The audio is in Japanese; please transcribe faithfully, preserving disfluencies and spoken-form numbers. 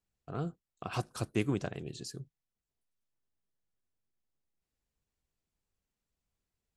かな。は買っていくみたいなイメージですよ。